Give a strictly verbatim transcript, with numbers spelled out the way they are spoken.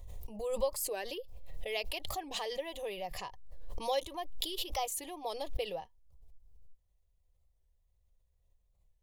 বুৰ্বক ছোৱালী, ৰেকেটখন ভালদৰে ধৰি ৰাখা। মই তোমাক কি শিকাইছিলোঁ মনত পেলোৱা।